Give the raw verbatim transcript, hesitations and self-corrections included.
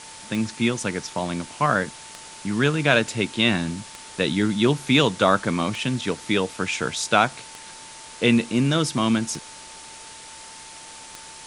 things feels like it's falling apart, you really got to take in that you you'll feel dark emotions. You'll feel for sure stuck. And in those moments,